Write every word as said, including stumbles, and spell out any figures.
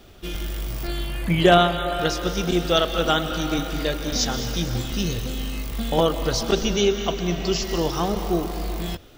पीड़ा बृहस्पति देव द्वारा प्रदान की गई पीड़ा की शांति होती है और बृहस्पति देव अपने दुष्प्रभावों को